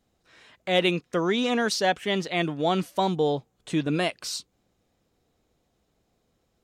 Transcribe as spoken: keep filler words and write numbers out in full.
adding three interceptions and one fumble to the mix.